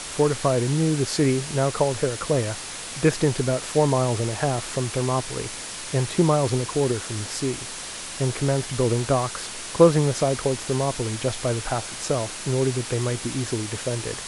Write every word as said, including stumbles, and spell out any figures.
fortified a new the city, now called Heraclea, distant about four miles and a half from Thermopylae, and two miles and a quarter from the sea, and commenced building docks, closing the side towards Thermopylae just by the pass itself, in order that they might be easily defended.